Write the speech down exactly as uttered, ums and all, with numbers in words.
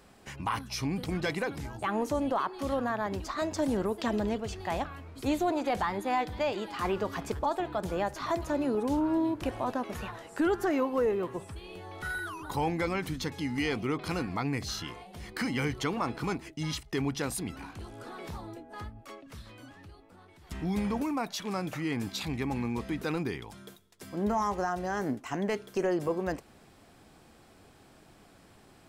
맞춤 동작이라고요. 양손도 앞으로 나란히 천천히 이렇게 한번 해보실까요? 이 손 이제 만세할 때 이 다리도 같이 뻗을 건데요. 천천히 이렇게 뻗어보세요. 그렇죠, 요거요, 요거. 건강을 되찾기 위해 노력하는 막내 씨. 그 열정만큼은 이십 대 못지 않습니다. 운동을 마치고 난 뒤엔 챙겨 먹는 것도 있다는데요. 운동하고 나면 단백질을 먹으면